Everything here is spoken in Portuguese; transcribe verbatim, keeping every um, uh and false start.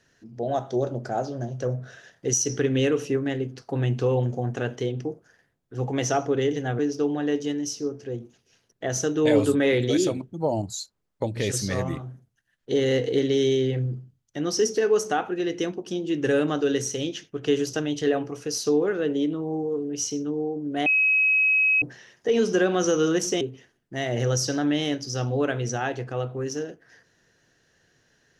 bom ator, no caso, né? Então, esse primeiro filme ali que tu comentou, Um Contratempo, eu vou começar por ele, na vez dou uma olhadinha nesse outro aí. Essa É, do, os do outros dois são Merli, muito bons. Como que é deixa eu esse Merli? só. É, ele. Eu não sei se tu ia gostar, porque ele tem um pouquinho de drama adolescente, porque justamente ele é um professor ali no, no ensino médio. Tem os dramas adolescentes, né? Relacionamentos, amor, amizade, aquela coisa